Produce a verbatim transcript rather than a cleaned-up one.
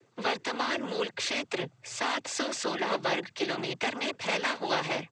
वर्तमान मूल क्षेत्र सात सौ सोलह वर्ग किलोमीटर में फैला हुआ है।